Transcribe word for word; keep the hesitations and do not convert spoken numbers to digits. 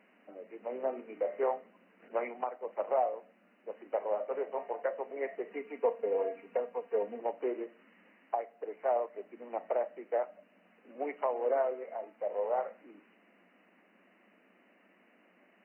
Es decir, no hay una limitación, no hay un marco cerrado. Los interrogatorios son por casos muy específicos, pero el fiscal José Domingo Pérez ha expresado que tiene una práctica muy favorable a interrogar y